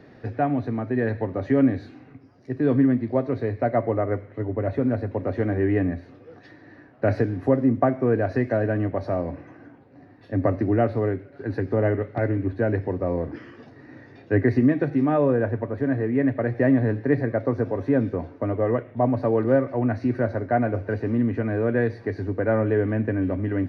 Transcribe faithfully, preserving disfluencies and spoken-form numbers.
Estamos en materia de exportaciones. Este dos mil veinticuatro se destaca por la re recuperación de las exportaciones de bienes, tras el fuerte impacto de la seca del año pasado, en particular sobre el sector agro agroindustrial exportador. El crecimiento estimado de las exportaciones de bienes para este año es del trece al catorce por ciento, con lo que vamos a volver a una cifra cercana a los trece mil millones de dólares que se superaron levemente en el dos mil veinte.